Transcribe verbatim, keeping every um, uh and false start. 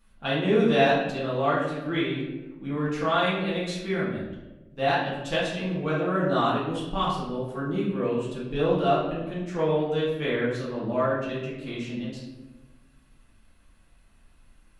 I knew that, in a large degree, we were trying an experiment, that of testing whether or not it was possible for Negroes to build up and control the affairs of a large education institution.